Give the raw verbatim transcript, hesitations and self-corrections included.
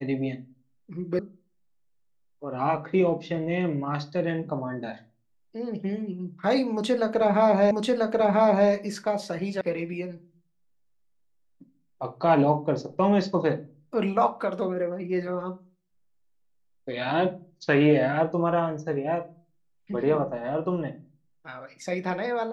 Caribbean. और आखिरी option है मास्टर एंड कमांडर। हम्म भाई मुझे लग रहा है मुझे लग रहा है इसका सही जवाब कैरिबियन। पक्का लॉक कर सकता हूँ मैं इसको फिर? और लॉक कर दो मेरे भाई ये जवाब। तो यार सही है यार तुम्हारा आंसर यार, बढ़िया बताया यार तुमने। हाँ भाई सही था ना ये वाला।